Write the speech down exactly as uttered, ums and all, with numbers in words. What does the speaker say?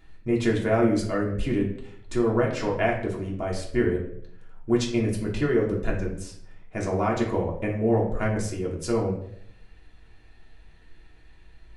Nature's values are imputed to her retroactively by spirit, which in its material dependence has a logical and moral primacy of its own.